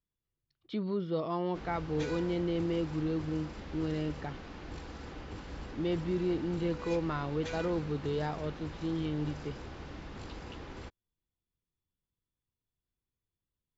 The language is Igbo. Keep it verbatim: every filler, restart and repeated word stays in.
Chibuzor Onwuka bụ onye na-eme egwuregwu nwere nkà, mebiri ndekọ ma wetara obodo ya ọtụtụ ihe nrite.